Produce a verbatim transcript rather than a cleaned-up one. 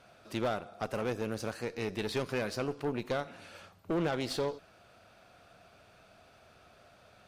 activar a través de nuestra eh, Dirección General de Salud Pública un aviso